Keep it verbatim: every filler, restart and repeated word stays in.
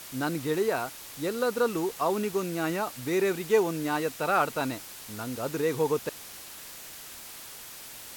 ನನ್ ಗೆಳೆಯ ಎಲ್ಲದ್ರಲ್ಲೂ ಅವ್ನಿಗೊಂದ್ ನ್ಯಾಯ ಬೇರೆಯವ್ರಿಗೇ ಒಂದ್ ನ್ಯಾಯದ್ ಥರ ಆಡ್ತಾನೆ, ನಂಗ್ ಅದ್ ರೇಗ್ ಹೋಗುತ್ತೆ.